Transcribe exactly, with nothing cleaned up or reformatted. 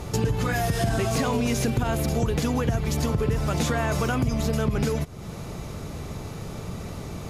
They tell me it's impossible to do it, I'd be stupid if I tried, but I'm using a maneuver.